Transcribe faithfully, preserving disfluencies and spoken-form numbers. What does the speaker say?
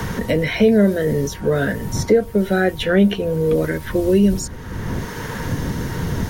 and Hagerman's Run still provide drinking water for Williamson.